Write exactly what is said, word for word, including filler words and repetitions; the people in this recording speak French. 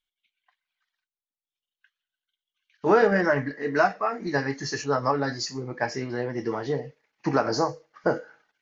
Ouais, ouais, non, il il blague pas. Il avait toutes ces choses en or. Il a dit, si vous me cassez, vous allez me dédommager, hein. Toute la maison.